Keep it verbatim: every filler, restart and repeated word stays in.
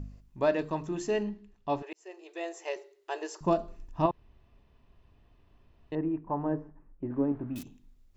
but the confusion of recent events has underscored how e-commerce is going to be.